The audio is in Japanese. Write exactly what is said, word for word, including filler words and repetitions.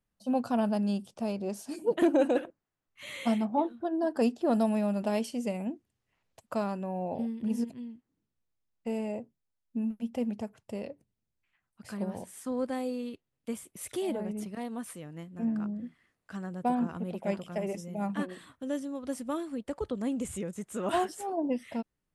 私もカナダに行きたいです。あの、いや、本当になんか息を飲むような大自然とか、あの、うんう水っんうん。て見てみたくて、わかります。そう、壮大です。スケールが怖いです。違いますよね。なんか、うん。カナダとバンかアフとかメリカとか行きたいです、の自然。あ、バンフ。私も、私バンフ行ったことないんですよ、実は。あ、そうなんですか。